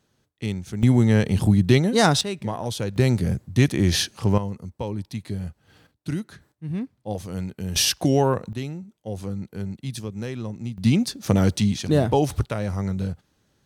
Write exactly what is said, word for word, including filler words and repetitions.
in vernieuwingen, in goede dingen. Ja, zeker. Maar als zij denken, dit is gewoon een politieke truc... Mm-hmm. Of een, een score ding. Of een, een iets wat Nederland niet dient. Vanuit die zeg maar, ja. bovenpartijen hangende